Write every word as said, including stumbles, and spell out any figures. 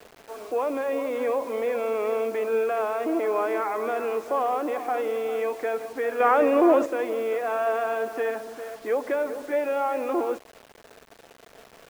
ومن يؤمن بالله ويعمل صالحا يكفر عنه سيئاته يكفر عنه